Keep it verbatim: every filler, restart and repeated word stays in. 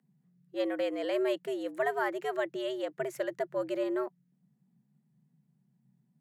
என்னுடைய நிலைமைக்கு இவ்வளவு அதிக வட்டியை எப்படி செலுத்தப் போகிறேனோ?